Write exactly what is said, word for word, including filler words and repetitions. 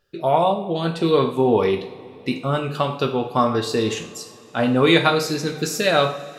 We all want to avoid the uncomfortable conversations. I know your house isn't for sale,